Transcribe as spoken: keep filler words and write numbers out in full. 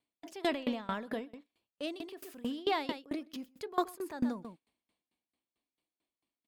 പച്ചക്കടയിലെ ആളുകൾ എനിക്ക് ഫ്രീ ആയി ഒരു ഗിഫ്റ്റ് ബോക്സും തന്നു.